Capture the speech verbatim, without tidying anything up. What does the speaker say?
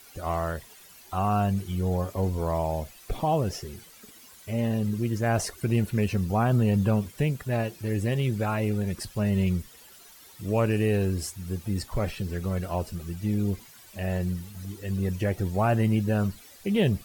are on your overall policy. And we just ask for the information blindly and don't think that there's any value in explaining what it is that these questions are going to ultimately do and and the objective why they need them. Again,